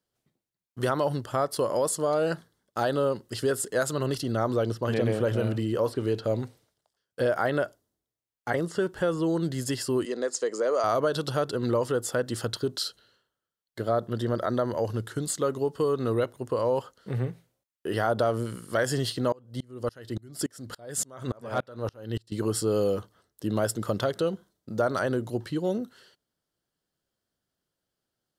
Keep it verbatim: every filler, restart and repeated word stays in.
Wir haben auch ein paar zur Auswahl. Eine, ich will jetzt erstmal noch nicht die Namen sagen, das mache ich nee, dann nee, vielleicht, nee. wenn wir die ausgewählt haben. Äh, eine Einzelperson, die sich so ihr Netzwerk selber erarbeitet hat im Laufe der Zeit, die vertritt gerade mit jemand anderem auch eine Künstlergruppe, eine Rapgruppe auch. Mhm. Ja, da weiß ich nicht genau, die will wahrscheinlich den günstigsten Preis machen, aber ja. hat dann wahrscheinlich die größte, die meisten Kontakte. Dann eine Gruppierung,